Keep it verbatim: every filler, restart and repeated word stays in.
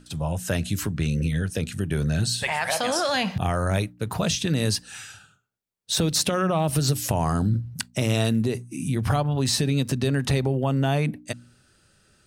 First of all, thank you for being here. Thank you for doing this. Absolutely. All right. The question is, so it started off as a farm, and you're probably sitting at the dinner table one night